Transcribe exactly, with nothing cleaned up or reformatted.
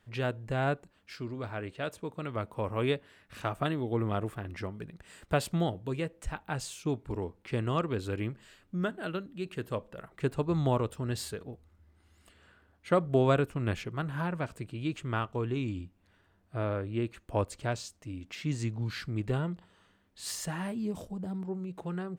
مجدد شروع به حرکت بکنه و کارهای خفنی به قول معروف انجام بدیم. پس ما باید تعصب رو کنار بذاریم. من الان یه کتاب دارم، کتاب ماراتون سئو. شاید باورتون نشه، من هر وقتی که یک مقاله‌ای، یک پادکستی، چیزی گوش میدم، سعی خودم رو میکنم